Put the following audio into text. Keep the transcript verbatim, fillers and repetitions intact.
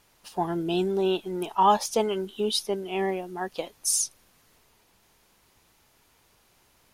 Perform mainly in the Austin and Houston area markets.